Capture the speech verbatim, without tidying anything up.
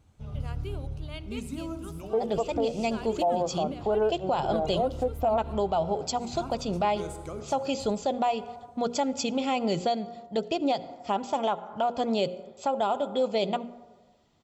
Đã được xét nghiệm nhanh Covid mười chín, kết quả âm tính và mặc đồ bảo hộ trong suốt quá trình bay. Sau khi xuống sân bay, một trăm chín mươi hai người dân được tiếp nhận khám sàng lọc, đo thân nhiệt, sau đó được đưa về năm